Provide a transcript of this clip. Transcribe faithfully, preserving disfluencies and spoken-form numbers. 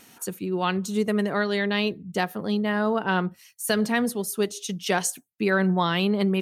If you wanted to do them in the earlier night, definitely no. Um, sometimes we'll switch to just beer and wine and maybe